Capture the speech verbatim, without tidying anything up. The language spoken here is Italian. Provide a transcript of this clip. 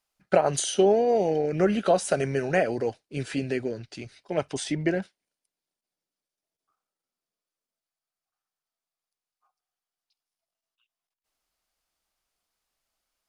Pranzo non gli costa nemmeno un euro, in fin dei conti. Com'è possibile?